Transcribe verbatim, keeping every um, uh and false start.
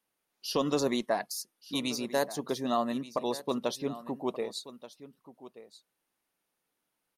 Són deshabitats i visitats ocasionalment per les plantacions cocoters.